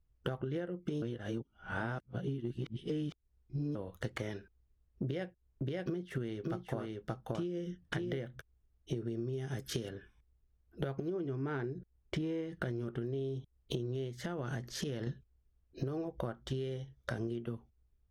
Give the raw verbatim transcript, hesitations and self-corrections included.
dok lyeto piny i ayua pa iri ei no keken. Biak biak me chwe pakot pakot tye adek i wi mia acel. Dok nyonyo man tye ka nyuto ni i nge cawa acel nongo kot tye ka ngido.